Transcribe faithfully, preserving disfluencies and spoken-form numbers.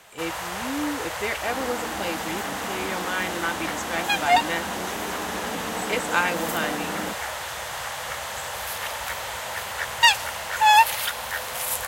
If you, if there ever was a place where you can clear your mind and not be distracted by nothing, it's Iowa, honey.